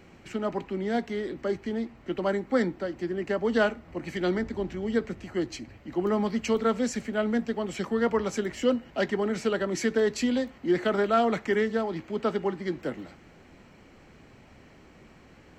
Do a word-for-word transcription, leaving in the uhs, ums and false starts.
Es una oportunidad que el país tiene que tomar en cuenta y que tiene que apoyar porque finalmente contribuye al prestigio de Chile. Y como lo hemos dicho otras veces, finalmente cuando se juega por la selección hay que ponerse la camiseta de Chile y dejar de lado las querellas o disputas de política interna.